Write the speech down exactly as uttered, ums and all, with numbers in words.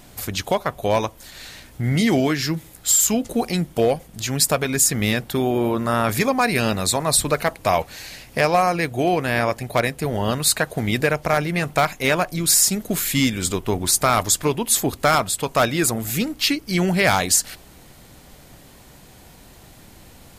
de Coca-Cola, miojo, suco em pó de um estabelecimento na Vila Mariana, zona sul da capital. Ela alegou, né, ela tem quarenta e um anos, que a comida era para alimentar ela e os cinco filhos, doutor Gustavo. Os produtos furtados totalizam vinte e um reais.